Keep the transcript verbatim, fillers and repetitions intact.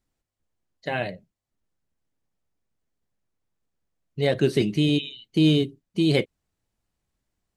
ใช่เนี่ยคือสิ่งที่ที่ที่เหตุ